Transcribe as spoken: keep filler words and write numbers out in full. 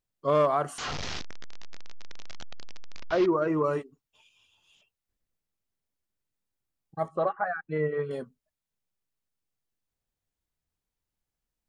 اه عارف. ايوه ايوه ايوه. انا بصراحه يعني